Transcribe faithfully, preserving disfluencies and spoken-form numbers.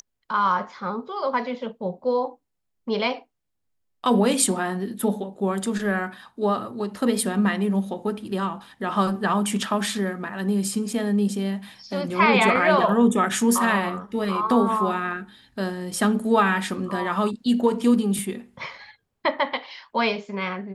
啊，常做的话就是火锅，你嘞？哦，我也喜欢做火锅儿就是我我特别喜欢买那种火锅底料，然后然后去超市买了那个新鲜的那些呃牛蔬菜呀、肉卷儿、羊肉肉，卷儿、蔬菜，哦对，豆腐哦，啊，呃香菇啊什么的，然后哦，一锅丢进去。我也是那样子。